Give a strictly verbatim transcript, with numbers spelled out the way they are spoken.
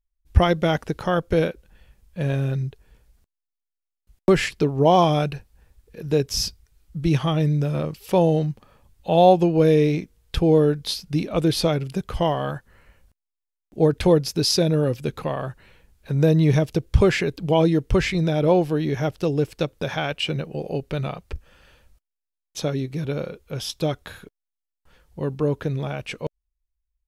pry back the carpet and push the rod that's behind the foam all the way towards the other side of the car or towards the center of the car. And then you have to push it. While you're pushing that over, you have to lift up the hatch and it will open up. That's how you get a, a stuck or broken latch open.